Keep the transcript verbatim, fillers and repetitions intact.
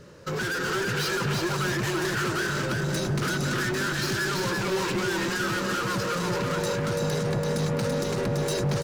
Перекрыть все входы и выходы, предпринять все возможные меры предосторожности.